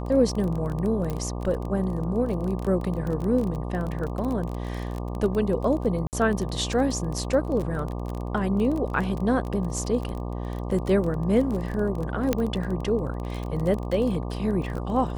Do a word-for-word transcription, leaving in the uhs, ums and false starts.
There was no more noise, but when in the morning we broke into her room and found her gone, the window open in signs of distress and struggle around, I knew I had not been mistaken, that there were men with her when I went to her door, and that they had carried her off.